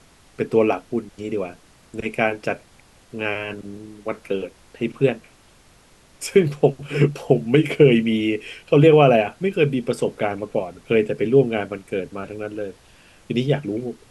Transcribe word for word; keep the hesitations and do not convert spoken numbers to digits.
เป็นตัวหลักพูดอย่างนี้ดีกว่าในการจัดงานวันเกิดให้เพื่อนซึ่งผมผมไม่เคยมีเขาเรียกว่าอะไรอ่ะไม่เคยมีประสบการณ์มาก่อนเคยแต่ไปร่วมงานวันเกิดมาทั้งนั้นเลยทีนี้อยากรู้